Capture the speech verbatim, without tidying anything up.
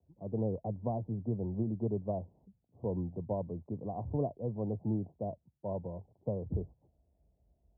I don't know, advice is given, really good advice from the barbers. Like, I feel like everyone just needs that barber therapist.